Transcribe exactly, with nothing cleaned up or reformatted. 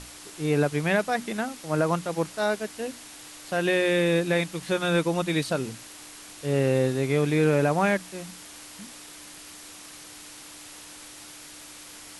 Y en la primera página, como en la contraportada, ¿cachai? Sale las instrucciones de cómo utilizarlo. Eh, de que es un libro de la muerte.